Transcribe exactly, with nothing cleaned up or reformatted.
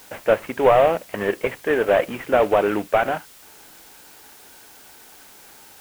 Está situada en el este de la isla guadalupana